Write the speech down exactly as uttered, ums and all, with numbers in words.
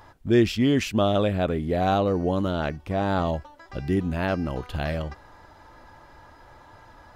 This year Smiley had a yaller, one-eyed cow that didn't have no tail.